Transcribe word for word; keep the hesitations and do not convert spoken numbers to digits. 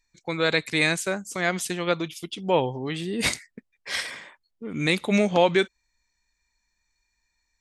Quando eu era criança, sonhava em ser jogador de futebol. Hoje, nem como hobby eu